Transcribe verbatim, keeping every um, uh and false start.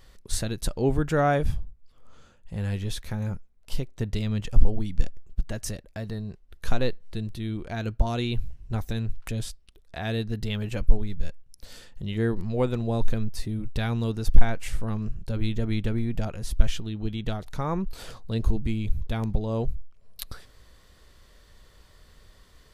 set it to overdrive, and I just kind of kicked the damage up a wee bit. But that's it. I didn't cut it, didn't do add a body, nothing, just added the damage up a wee bit. And you're more than welcome to download this patch from w w w dot especially witty dot com. Link will be down below.